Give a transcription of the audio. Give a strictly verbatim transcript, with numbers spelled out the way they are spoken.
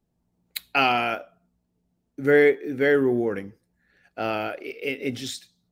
Uh, very, very rewarding. Uh, it, it just